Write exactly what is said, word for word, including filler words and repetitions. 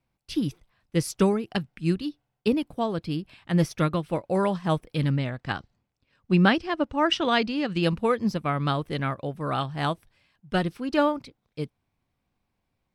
Teeth, the story of beauty, inequality, and the struggle for oral health in America. We might have a partial idea of the importance of our mouth in our overall health, but if we don't,